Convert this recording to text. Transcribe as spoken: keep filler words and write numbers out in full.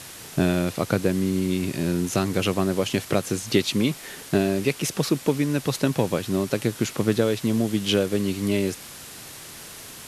w Akademii zaangażowane właśnie w pracę z dziećmi, w jaki sposób powinny postępować? No, tak jak już powiedziałeś, nie mówić, że wynik nie jest